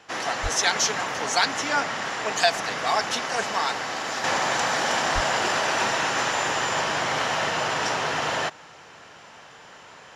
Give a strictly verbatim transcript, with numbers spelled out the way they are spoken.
Das ist ganz schön imposant hier und heftig, wa? Kickt euch mal an.